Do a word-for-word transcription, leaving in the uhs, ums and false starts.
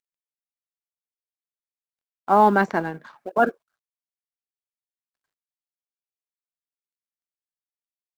آه مثلًا، وبر